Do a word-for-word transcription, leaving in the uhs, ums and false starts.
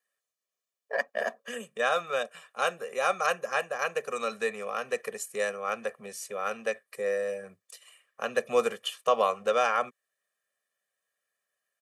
يا عم، عند يا عم عند عند عندك رونالدينيو، وعندك كريستيانو، وعندك ميسي، وعندك آه، عندك مودريتش طبعا، ده بقى يا عم.